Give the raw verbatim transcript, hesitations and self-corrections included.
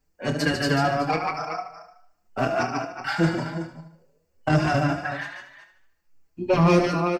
अच्छा अच्छा बहुत